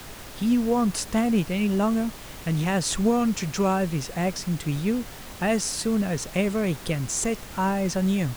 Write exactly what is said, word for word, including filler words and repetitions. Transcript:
He won't stand it any longer, and he has sworn to drive his axe into you as soon as ever he can set eyes on you.